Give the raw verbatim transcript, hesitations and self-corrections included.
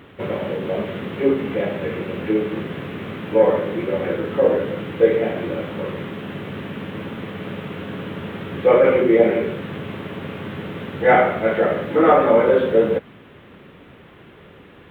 Newton can't take it from Newton, Florida. We don't have recorded them. They can't do that for us. So that would be anything. Yeah, that's right. No, no, no, it is.